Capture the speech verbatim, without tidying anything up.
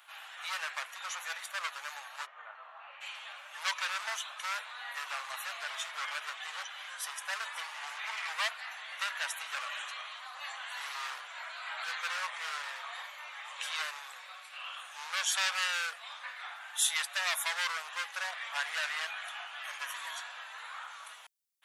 Y en el Partido Socialista lo tenemos muy claro. No queremos que el almacén de residuos radioactivos se instale en ningún lugar de Castilla-La Mancha. Yo creo que quien no sabe si está a favor o en contra haría bien en decidirse.